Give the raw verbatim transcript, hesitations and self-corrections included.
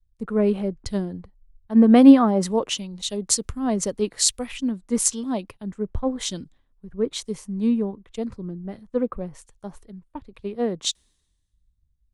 The grey head turned, and the many eyes watching showed surprise at the expression of dislike and repulsion with which this New York gentleman met the request thus emphatically urged.